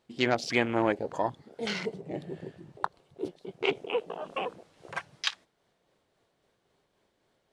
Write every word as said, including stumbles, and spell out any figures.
He has to get in my wake-up call.